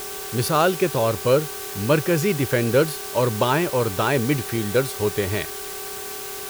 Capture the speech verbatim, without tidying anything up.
مثال کے طور پر، مرکزی ڈیفینڈرز اور بائیں اور دائیں مڈ فیلڈرز ہوتے ہیں۔